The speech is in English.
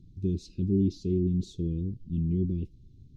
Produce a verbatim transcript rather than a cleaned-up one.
this heavily saline soil on nearby